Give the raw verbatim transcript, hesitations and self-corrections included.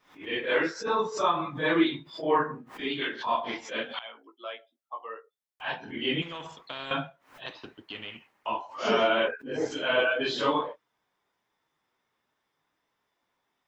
There are still some very important, bigger topics that I would like to cover at the beginning of uh, at the beginning of uh, this uh, this show.